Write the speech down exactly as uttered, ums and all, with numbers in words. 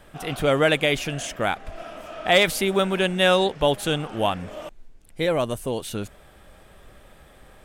into a relegation scrap. A F C Wimbledon nil, Bolton one. Here are the thoughts of